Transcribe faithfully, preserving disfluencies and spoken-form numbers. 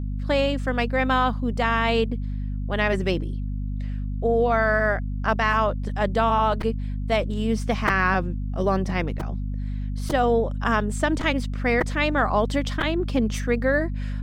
play for my grandma who died when I was a baby, or about a dog that you used to have a long time ago. So um, sometimes prayer time or altar time can trigger